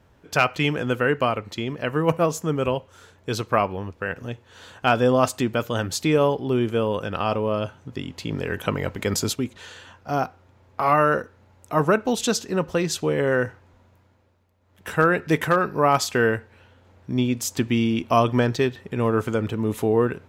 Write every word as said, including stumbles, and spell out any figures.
top team and the very bottom team. Everyone else in the middle is a problem, apparently. Uh, they lost to Bethlehem Steel, Louisville, and Ottawa, the team they are coming up against this week. Uh, are are Red Bulls just in a place where current the current roster needs to be augmented in order for them to move forward?